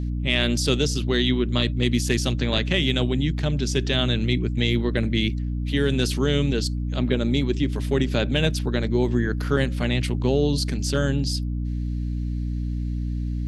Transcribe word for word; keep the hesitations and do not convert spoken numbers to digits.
And so this is where you would might maybe say something like, hey, you know, when you come to sit down and meet with me, we're going to be here in this room. This I'm going to meet with you for forty-five minutes. We're going to go over your current financial goals, concerns,